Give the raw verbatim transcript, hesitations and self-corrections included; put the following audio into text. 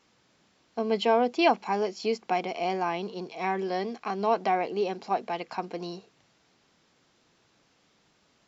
a majority of pilots used by the airline in Ireland are not directly employed by the company